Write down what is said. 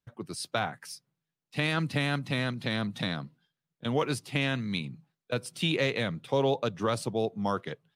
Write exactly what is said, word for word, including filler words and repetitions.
with the SPACs. Tam, tam, tam, tam, tam. And what does T A M mean? That's T A M, total addressable market.